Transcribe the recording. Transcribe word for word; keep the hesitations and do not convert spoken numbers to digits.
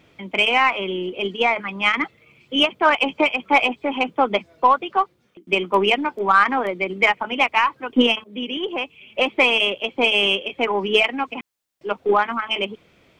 entrega el, el día de mañana. Y esto, este, este, este gesto despótico del gobierno cubano, de, de, de la familia Castro, quien dirige ese, ese, ese gobierno que los cubanos han elegido,